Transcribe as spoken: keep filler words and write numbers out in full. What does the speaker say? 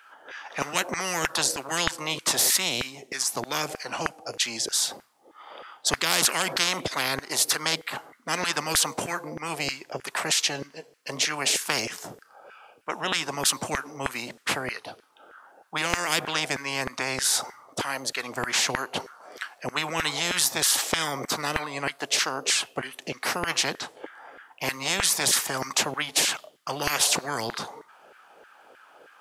And what more does the world need to see is the love and hope of Jesus. So guys, our game plan is to make not only the most important movie of the Christian and Jewish faith, but really the most important movie, period. We are, I believe, in the end days, time's getting very short, and we want to use this film to not only unite the church, but encourage it, and use this film to reach a lost world.